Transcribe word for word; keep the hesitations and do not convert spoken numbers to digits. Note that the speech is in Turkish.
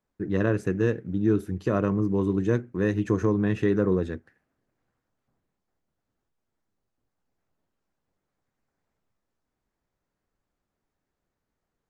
Gererse de biliyorsun ki aramız bozulacak ve hiç hoş olmayan şeyler olacak.